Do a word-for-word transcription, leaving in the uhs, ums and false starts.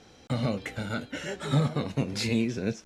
Oh, God. Oh, Jesus.